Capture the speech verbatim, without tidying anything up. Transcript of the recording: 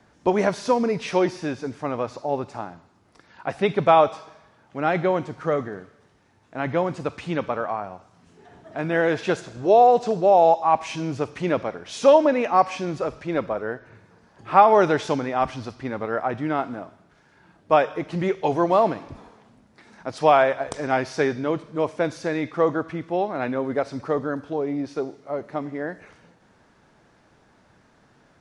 But we have so many choices in front of us all the time. I think about when I go into Kroger and I go into the peanut butter aisle, and there is just wall-to-wall options of peanut butter. So many options of peanut butter. How are there so many options of peanut butter? I do not know. But it can be overwhelming. That's why, and I say no, no offense to any Kroger people, and I know we got some Kroger employees that uh, come here.